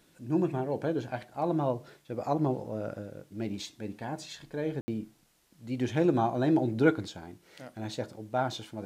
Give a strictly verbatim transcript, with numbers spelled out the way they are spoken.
noem het maar op. Hè. Dus eigenlijk allemaal, ze hebben allemaal uh, medic- medicaties gekregen die, die dus helemaal alleen maar onderdrukkend zijn. Ja. En hij zegt op basis van wat